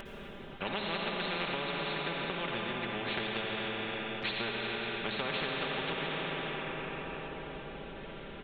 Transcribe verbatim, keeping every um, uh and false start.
Ama zaten mesela bazı mesleklerde de var dediğim gibi o şeyler. İşte mesela şeyler otobüs